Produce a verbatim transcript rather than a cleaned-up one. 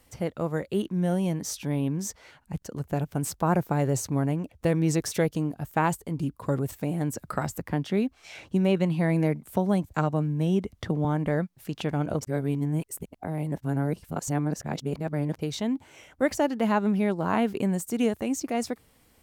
It's hit over eight million streams. I had to look that up on Spotify this morning. Their music striking a fast and deep chord with fans across the country. You may have been hearing their full-length album, Made to Wander, featured on We're excited to have them here live in the studio. Thanks, you guys, for